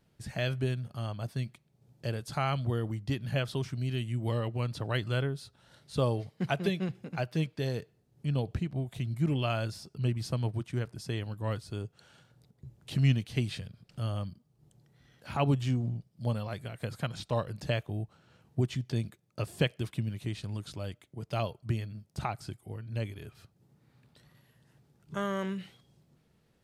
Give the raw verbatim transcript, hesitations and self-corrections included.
have been. Um, I think at a time where we didn't have social media, you were one to write letters. So I think I think that, you know, people can utilize maybe some of what you have to say in regards to communication. Um, how would you want to, like, I guess, kind of start and tackle what you think effective communication looks like without being toxic or negative? Um,